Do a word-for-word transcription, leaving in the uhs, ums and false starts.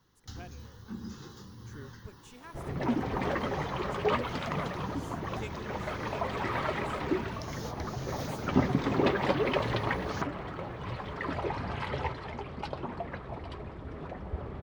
competitor. True. But she has to.